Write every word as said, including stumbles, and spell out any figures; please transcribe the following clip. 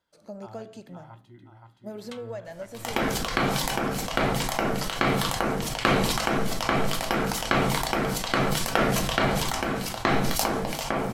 con Nicole uh, Kidman. Me parece muy buena, no sé si...